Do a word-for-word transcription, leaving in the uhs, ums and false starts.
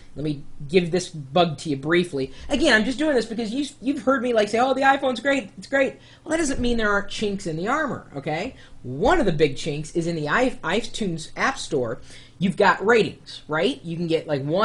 Let me give this bug to you briefly. Again, I'm just doing this because you, you've heard me like say, oh, the iPhone's great, it's great. Well, that doesn't mean there aren't chinks in the armor, okay? One of the big chinks is in the iTunes App Store, you've got ratings, right? You can get like one